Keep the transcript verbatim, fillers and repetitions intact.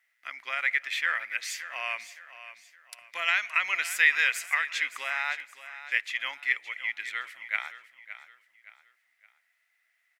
I'm glad I get to share on this. Um, but I'm I'm going to say this. Aren't you glad that you don't get what you deserve from God?